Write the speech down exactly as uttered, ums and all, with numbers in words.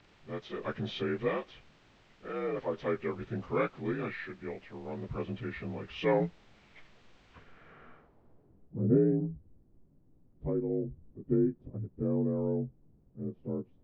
That's it. I can save that. And if I typed everything correctly, I should be able to run the presentation like so. My name, title, the date, I hit down arrow, and it starts